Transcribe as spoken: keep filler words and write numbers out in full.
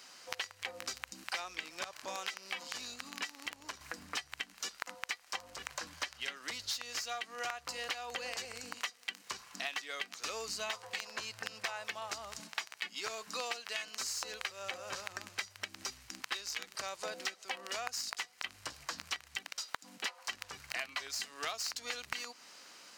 coming up on you. Your riches have rotted away, and your clothes have been eaten by moth. Your gold and silver is covered with rust, and this rust will be